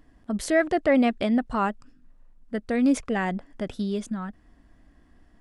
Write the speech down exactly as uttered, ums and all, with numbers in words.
Observe the turnip in the pot. The tern is glad that he is not.